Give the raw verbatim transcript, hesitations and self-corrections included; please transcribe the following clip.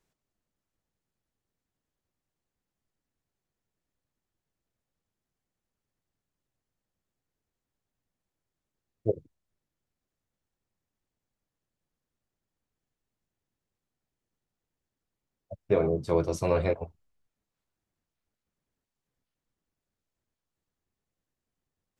よね、ちょうどその辺。